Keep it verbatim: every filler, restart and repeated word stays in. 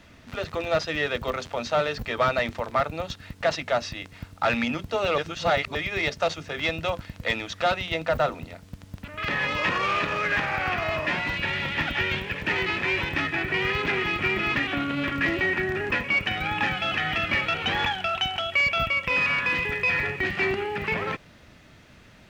con una serie de corresponsales que van a informarnos casi casi al minuto de lo que ha sucedido y está sucediendo en Euskadi y en Cataluña.